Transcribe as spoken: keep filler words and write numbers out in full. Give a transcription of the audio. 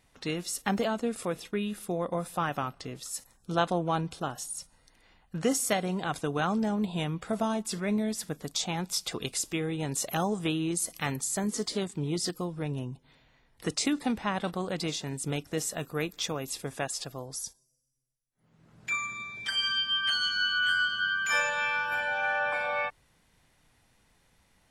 octaves and the other for three, four, or five octaves, level one plus. This setting of the well-known hymn provides ringers with the chance to experience L Vs and sensitive musical ringing. The two compatible editions make this a great choice for festivals.